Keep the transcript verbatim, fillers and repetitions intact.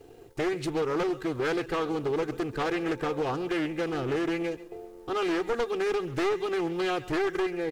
தேஞ்சு போற அளவுக்கு வேலைக்காகவும் இந்த உலகத்தின் காரியங்களுக்காகவும் அங்க இங்கன்னு அலையறீங்க. ஆனால் எவ்வளவு நேரம் தேவனை உண்மையா தேடுறீங்க?